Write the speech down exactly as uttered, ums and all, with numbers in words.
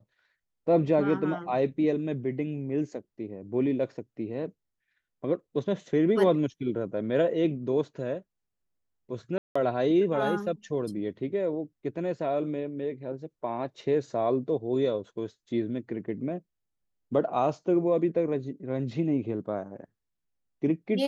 तब जाके हाँ तुम्हें हाँ आईपीएल में बिडिंग मिल सकती है, बोली लग सकती है, मगर उसमें फिर भी बहुत बट मुश्किल रहता है। मेरा एक दोस्त है, उसने पढ़ाई वढ़ाई हाँ सब छोड़ दी है, ठीक है, वो कितने साल में, मेरे ख्याल से पाँच छह साल तो हो गया उसको इस चीज में, क्रिकेट में, बट आज तक वो अभी तक रंजी रणजी नहीं खेल पाया है। क्रिकेट ये